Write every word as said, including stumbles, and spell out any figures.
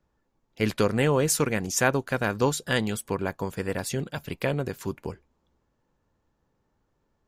El torneo es organizado cada dos años por la Confederación Africana de Fútbol.